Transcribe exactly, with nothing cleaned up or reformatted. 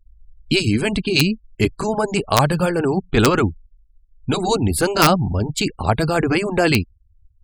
ఈ ఈవెంట్కి ఎక్కువ మంది ఆటగాళ్లను పిలవరు. నువ్వు నిజంగా మంచి ఆటగాడివై ఉండాలి.